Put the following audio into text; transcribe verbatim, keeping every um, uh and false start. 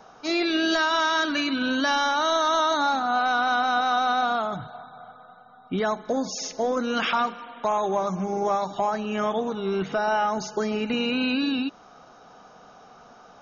إلا لله يقص الحق وهو خير الفاصلين.